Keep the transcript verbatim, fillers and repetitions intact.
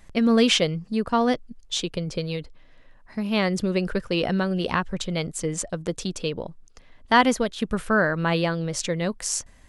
Immolation, you call it? She continued, her hands moving quickly among the appurtenances of the tea table. That is what you prefer, my young Mister Noakes?